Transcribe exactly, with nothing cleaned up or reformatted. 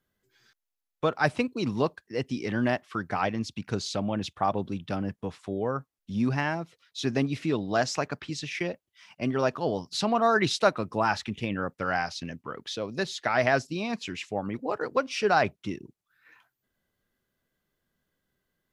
But I think we look at the internet for guidance because someone has probably done it before you have. So then you feel less like a piece of shit. And you're like, oh, well, someone already stuck a glass container up their ass and it broke. So this guy has the answers for me. What are, what should I do?